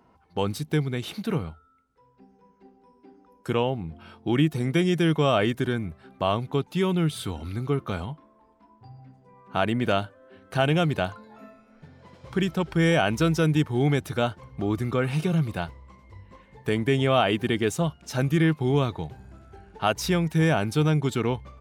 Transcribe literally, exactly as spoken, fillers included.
먼지 때문에 힘들어요. 그럼 우리 댕댕이들과 아이들은 마음껏 뛰어놀 수 없는 걸까요? 아닙니다. 가능합니다. 프리터프의 안전잔디 보호 매트가 모든 걸 해결합니다. 댕댕이와 아이들에게서 잔디를 보호하고 아치 형태의 안전한 구조로